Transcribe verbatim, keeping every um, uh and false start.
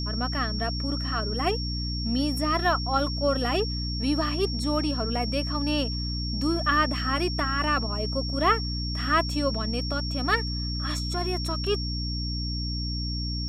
धर्मका हाम्रा पुर्खाहरूलाई मिजार र अल्कोरलाई विवाहित जोडीहरूलाई देखाउने द्विआधारी तारा भएको कुरा थाहा थियो भन्ने तथ्यमा आश्चर्यचकित।